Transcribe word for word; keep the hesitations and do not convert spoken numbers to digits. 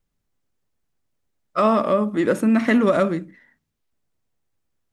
اه اه، بيبقى سنة حلوة قوي.